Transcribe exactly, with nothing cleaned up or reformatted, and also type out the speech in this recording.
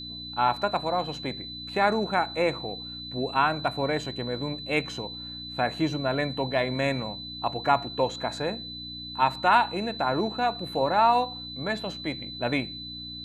Αυτά τα φοράω στο σπίτι. Ποια ρούχα έχω που αν τα φορέσω και με δουν έξω θα αρχίζουν να λένε τον καημένο από κάπου το σκασε? Αυτά είναι τα ρούχα που φοράω μέσα στο σπίτι. Δηλαδή,